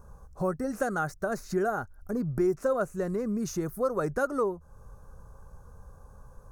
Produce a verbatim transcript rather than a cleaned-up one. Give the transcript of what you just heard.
हॉटेलचा नाश्ता शिळा आणि बेचव असल्याने मी शेफवर वैतागलो.